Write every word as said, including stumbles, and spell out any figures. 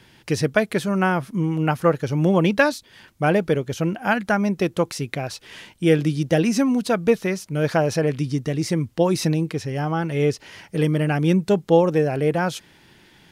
Que sepáis que son unas una flores que son muy bonitas, ¿vale? Pero que son altamente tóxicas. Y el digitalism muchas veces, no deja de ser el digitalism poisoning, que se llaman, es el envenenamiento por dedaleras.